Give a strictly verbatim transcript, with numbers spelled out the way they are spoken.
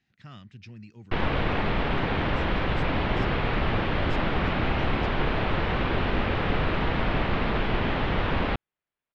com to join the over.